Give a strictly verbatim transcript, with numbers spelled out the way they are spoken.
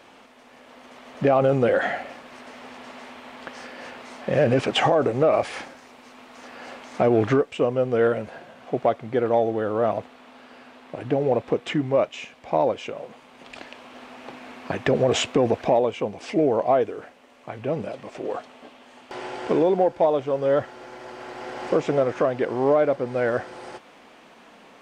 down in there. And if it's hard enough, I will drip some in there and hope I can get it all the way around. I don't want to put too much polish on. I don't want to spill the polish on the floor either. I've done that before. Put a little more polish on there. First I'm going to try and get right up in there.